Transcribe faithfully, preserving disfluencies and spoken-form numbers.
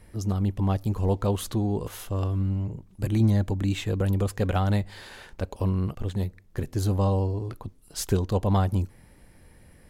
známý památník holokaustu v Berlíně poblíž Braniborské brány, tak on prostě kritizoval jako styl toho památníku.